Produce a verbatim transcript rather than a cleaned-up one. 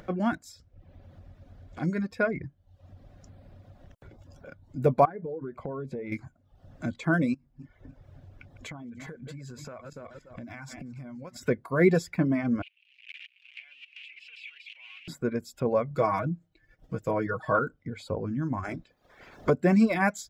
once. I'm going to tell you. The Bible records a attorney trying to trip Jesus up and asking him, what's the greatest commandment? And Jesus responds that it's to love God with all your heart, your soul, and your mind. But then he adds